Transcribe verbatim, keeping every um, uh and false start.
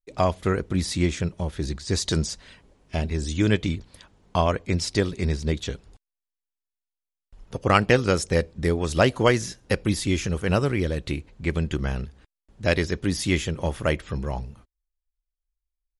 after appreciation of his existence and his unity are instilled in his nature. The Quran tells us that there was likewise appreciation of another reality given to man, that is appreciation of right from wrong.